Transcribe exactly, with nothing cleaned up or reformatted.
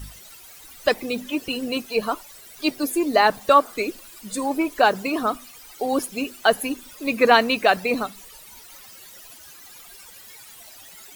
ਤਕਨੀਕੀ ਟੀਮ ਨੇ ਕਿਹਾ ਕਿ ਤੁਸੀਂ ਲੈਪਟਾਪ 'ਤੇ ਜੋ ਵੀ ਕਰਦੇ ਹਾਂ ਉਸ ਦੀ ਅਸੀਂ ਨਿਗਰਾਨੀ ਕਰਦੇ ਹਾਂ।